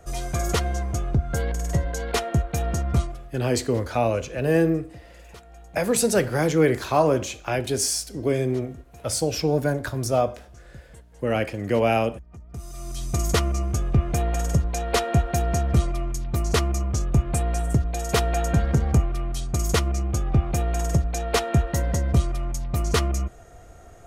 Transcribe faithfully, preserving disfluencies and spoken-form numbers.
in high school and college. And then ever since I graduated college, I've just, when a social event comes up where I can go out,